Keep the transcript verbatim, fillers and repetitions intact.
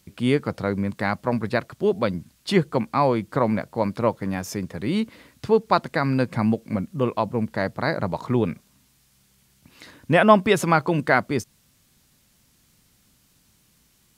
kia có thời miền cả prongประหยัด khắp bệnh chưa cầm ao cầm nẹt cầm trọ cái nhà sinh thủy thua bát cam nơi khám mục mình đồn ọp rôm cái trái ra bọc luôn nẹt nòngเปียสมาคมกาเปีย